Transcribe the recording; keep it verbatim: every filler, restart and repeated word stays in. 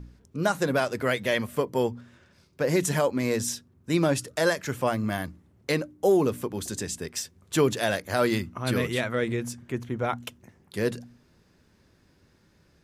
nothing about the great game of football, but here to help me is the most electrifying man in all of football statistics, George Elek. How are you, Hi, George? Mate. Yeah, very good. Good to be back. Good.